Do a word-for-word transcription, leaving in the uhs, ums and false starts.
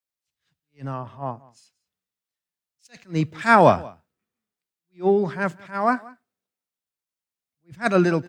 in our hearts. Secondly, power. We all have power. We've had a little